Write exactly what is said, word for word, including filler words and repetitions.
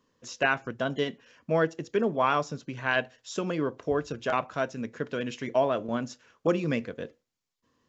staff redundant. Moritz, it's been a while since we had so many reports of job cuts in the crypto industry all at once. What do you make of it?